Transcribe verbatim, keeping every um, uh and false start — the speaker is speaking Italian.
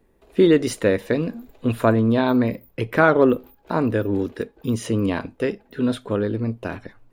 Figlio di Stephen, un falegname, e Carol Underwood, insegnante di una scuola elementare.